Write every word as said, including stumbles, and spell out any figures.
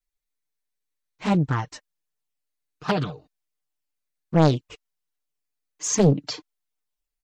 Headbutt. Pedal. Rake. Suit.